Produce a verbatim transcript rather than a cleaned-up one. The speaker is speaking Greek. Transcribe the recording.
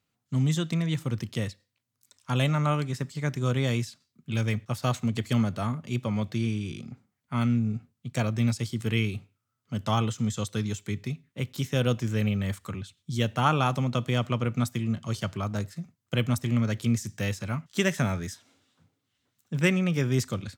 Νομίζω ότι είναι διαφορετικές. Αλλά είναι ανάλογα και σε ποια κατηγορία είσαι. Δηλαδή, θα φτάσουμε και πιο μετά. Είπαμε ότι αν η καραντίνα σε έχει βρει με το άλλο σου μισό στο ίδιο σπίτι, εκεί θεωρώ ότι δεν είναι εύκολες. Για τα άλλα άτομα τα οποία απλά πρέπει να στείλουν. Όχι απλά, εντάξει. Πρέπει να στείλουν μετακίνηση τέσσερα. Κοίταξε να δεις. Δεν είναι και δύσκολες.